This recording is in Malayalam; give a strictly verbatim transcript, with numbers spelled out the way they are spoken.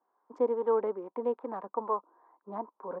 ചെരുവിലൂടെ വീട്ടിലേക്ക് നടക്കുമ്പോൾ ഞാൻ പുറ